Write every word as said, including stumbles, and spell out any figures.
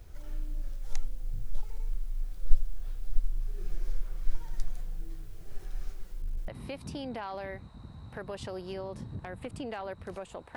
A fifteen dollars per bushel yield, or fifteen dollars per bushel